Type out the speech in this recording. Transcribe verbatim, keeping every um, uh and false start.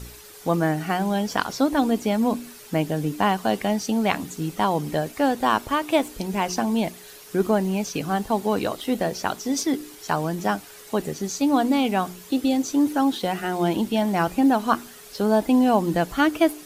我们韩文小书童的节目每个礼拜会更新两集到我们的各大 Podcast 平台上面。如果你也喜欢透过有趣的小知识、小文章或者是新闻内容，一边轻松学韩文一边聊天的话，除了订阅我们的 Podcast